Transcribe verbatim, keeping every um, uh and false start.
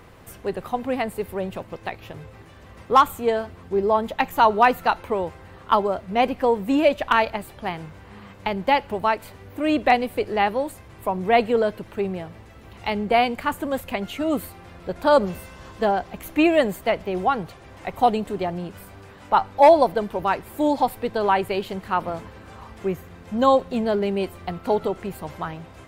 with a comprehensive range of protection. Last year, we launched X R WiseGuard Pro, our medical V H I S plan, and that provides three benefit levels from regular to premium. And then customers can choose the terms, the experience that they want according to their needs. But all of them provide full hospitalization cover with no inner limits and total peace of mind.